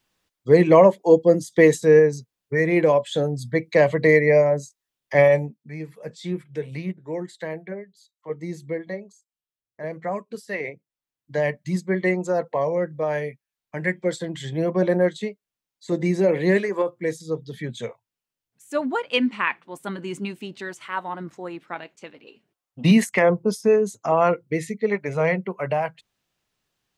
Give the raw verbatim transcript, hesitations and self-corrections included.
Very lot of open spaces, varied options, big cafeterias, and we've achieved the LEED Gold standards for these buildings. And I'm proud to say that these buildings are powered by one hundred percent renewable energy. So these are really workplaces of the future. So, what impact will some of these new features have on employee productivity? These campuses are basically designed to adapt